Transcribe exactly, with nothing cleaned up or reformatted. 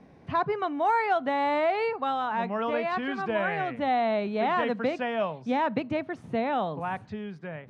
Happy Memorial Day. Well, Memorial Day, day after Tuesday. Memorial Day. Yeah, big day the for big sales. Yeah, big day for sales. Black Tuesday.